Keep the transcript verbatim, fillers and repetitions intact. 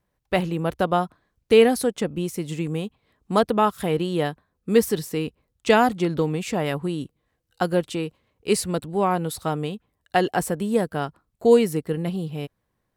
پہلی مرتبہ تیرہ سو چبیس ہجری میں مطبع خیریہ مصر سے چار جلدوں میں شائع ہوئی اگرچہ اس مطبوعہ نسخہ میں الاسدیہ کا کوئی ذکر نہیں ہے۔